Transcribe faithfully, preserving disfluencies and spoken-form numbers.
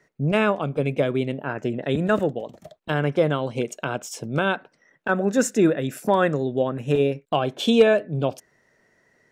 Now I'm going to go in and add in another one. And again, I'll hit add to map. And we'll just do a final one here. IKEA, not